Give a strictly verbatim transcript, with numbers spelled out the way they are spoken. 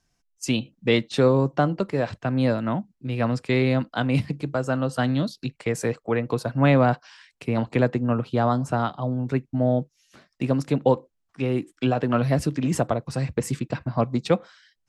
Sí, de hecho, tanto que da hasta miedo, ¿no? Digamos que a medida que pasan los años y que se descubren cosas nuevas, que digamos que la tecnología avanza a un ritmo, digamos que, o que la tecnología se utiliza para cosas específicas, mejor dicho,